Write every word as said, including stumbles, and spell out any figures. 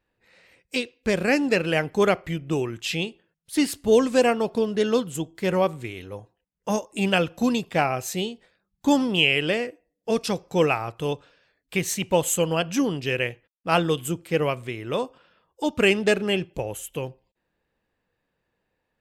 E per renderle ancora più dolci si spolverano con dello zucchero a velo o in alcuni casi con miele o cioccolato che si possono aggiungere allo zucchero a velo o prenderne il posto.